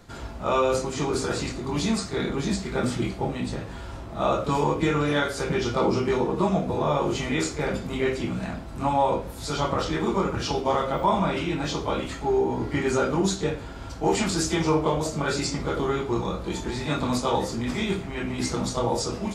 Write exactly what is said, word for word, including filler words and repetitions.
э, случилось российско-грузинский грузинский конфликт, помните, э, то первая реакция, опять же, того же Белого дома была очень резкая, негативная. Но в США прошли выборы, пришел Барак Обама и начал политику перезагрузки, в общем-то, с тем же руководством российским, которое было. То есть президентом оставался Медведев, премьер-министром оставался Путин.